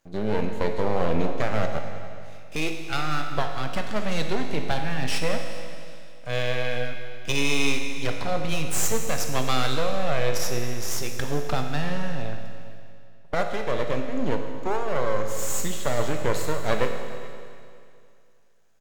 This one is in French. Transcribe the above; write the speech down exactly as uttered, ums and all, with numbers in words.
Nous fêtons euh, nos quarante ans. Et en, bon, en quatre-vingt-deux, tes parents achètent. Euh, et il y a combien de sites à ce moment-là? Euh, c'est gros comment? OK, ben le camping n'a pas euh, si changé que ça avec